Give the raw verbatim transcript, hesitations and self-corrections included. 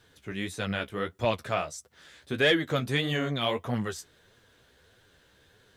Producer Network podcast. Today we're continuing our conversation.